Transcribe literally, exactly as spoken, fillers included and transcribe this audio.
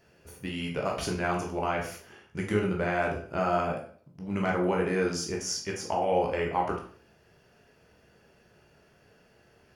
the the ups and downs of life, the good and the bad, uh, no matter what it is, it's it's all a opportunity